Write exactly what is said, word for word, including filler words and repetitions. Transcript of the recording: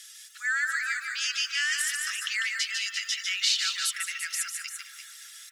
Wherever you're meeting us, I guarantee you that today's show is going to have something